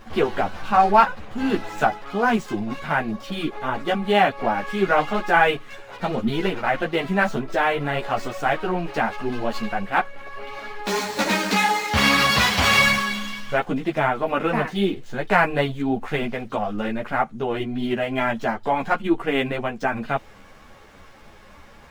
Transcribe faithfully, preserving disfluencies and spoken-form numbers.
เกี่ยวกับภาวะพืชสัตว์ใกล้สูญพันธุ์ที่อาจย่ำแย่กว่าที่เราเข้าใจทั้งหมดนี้และหลายประเด็นที่น่าสนใจในข่าวสดสายตรงจากกรุงวอชิงตันครับครับคุณนิติการก็มาเริ่มกันที่สถานการณ์ในยูเครนกันก่อนเลยนะครับโดยมีรายงานจากกองทัพยูเครนในวันจันทร์ครับ